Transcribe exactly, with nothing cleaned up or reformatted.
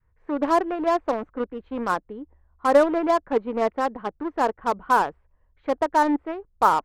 सुधारलेल्या संस्कृतीची माती, हरवलेल्या खजिन्याचा धातूसारखा भास, शतकांचे पाप.